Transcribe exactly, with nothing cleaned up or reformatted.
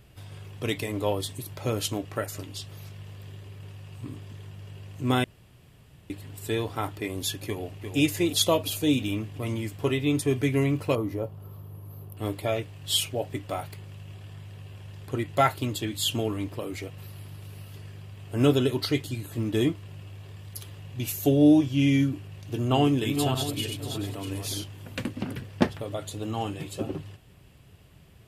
But again, guys, it's personal preference. Make it feel happy and secure. If it stops feeding when you've put it into a bigger enclosure, okay, swap it back. Put it back into its smaller enclosure. Another little trick you can do before you, the nine litre, on this. Let's go back to the nine litre.